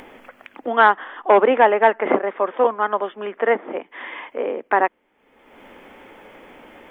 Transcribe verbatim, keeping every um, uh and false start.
unha obriga legal que se reforzou no ano dos mil trece eh, para